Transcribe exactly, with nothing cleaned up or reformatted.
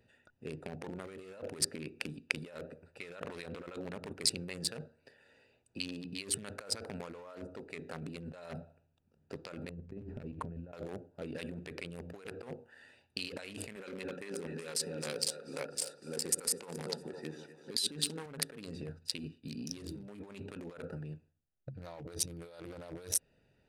eh, como por una vereda pues que, que, que ya queda rodeando la laguna porque es inmensa y, y es una casa como a lo alto que también da totalmente ahí con el lago, ahí hay un pequeño puerto y ahí generalmente es donde hacen las, las, las estas tomas, pues es, es, es una buena experiencia, sí, y, y es muy bonito el lugar también. No, pues sin duda alguna, pues